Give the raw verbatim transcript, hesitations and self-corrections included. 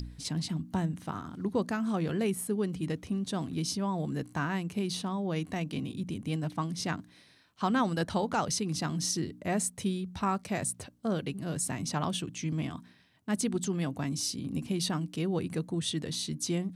想想办法。如果刚好有类似问题的听众，也希望我们的答案可以稍微带给你一点点的方向。好，那我们的投稿信箱是 S T Podcast 二零二三 小老鼠 Gmail。那记不住没有关系，你可以上给我一个故事的时间